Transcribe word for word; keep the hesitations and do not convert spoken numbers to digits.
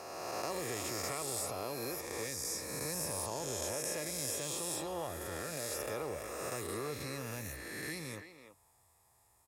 Elevate your travel style with Quince. Quince has all the jet-setting essentials you'll want for your next getaway, like European linen, premium